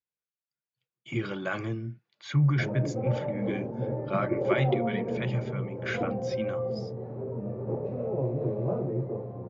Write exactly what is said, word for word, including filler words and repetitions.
Ihre langen, zugespitzten Flügel ragen weit über den fächerförmigen Schwanz hinaus.